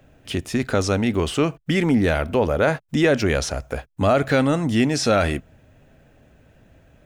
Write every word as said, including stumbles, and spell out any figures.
Şirketi Casamigos'u bir milyar dolara Diageo'ya sattı. Markanın yeni sahibi